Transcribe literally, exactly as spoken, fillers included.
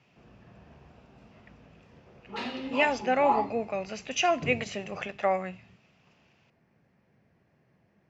Я здорово, Google. Застучал двигатель двухлитровый.